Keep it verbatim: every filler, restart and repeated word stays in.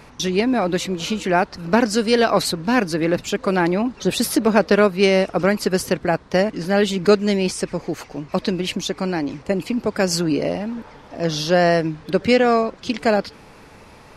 Żyjemy od osiemdziesięciu lat w bardzo wiele osób, bardzo wiele w przekonaniu, że wszyscy bohaterowie obrońcy Westerplatte znaleźli godne miejsce pochówku. O tym byliśmy przekonani. Ten film pokazuje, że dopiero kilka lat